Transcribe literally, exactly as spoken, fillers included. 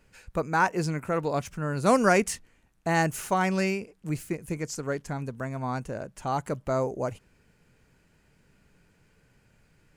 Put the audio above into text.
But Matt is an incredible entrepreneur in his own right. And finally, we th- think it's the right time to bring him on to talk about what he